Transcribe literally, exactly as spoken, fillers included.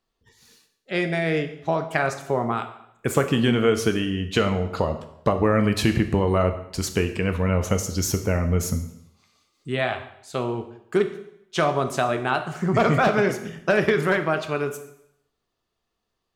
in a podcast format. It's like a university journal club, but where only two people are allowed to speak and everyone else has to just sit there and listen. Yeah, so good job on selling that. That is very much what it's